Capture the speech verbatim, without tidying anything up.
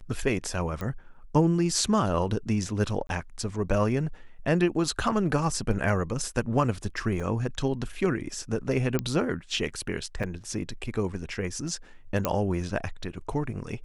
The Fates, however, only smiled at these little acts of rebellion, and it was common gossip in Erebus that one of the trio had told the Furies that they had observed Shakespeare's tendency to kick over the traces, and always acted accordingly.